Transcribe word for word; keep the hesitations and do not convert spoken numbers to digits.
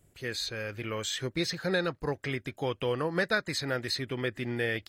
ποιες δηλώσεις, οι οποίες είχαν ένα προκλητικό τόνο μετά τη συνάντησή του με την